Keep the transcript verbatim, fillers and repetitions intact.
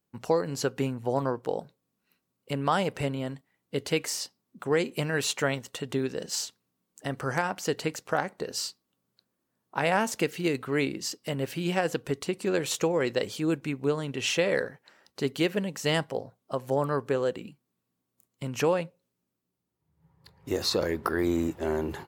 importance of being vulnerable. In my opinion, it takes great inner strength to do this, and perhaps it takes practice. I ask if he agrees, and if he has a particular story that he would be willing to share to give an example of vulnerability. Enjoy. Yes, I agree, and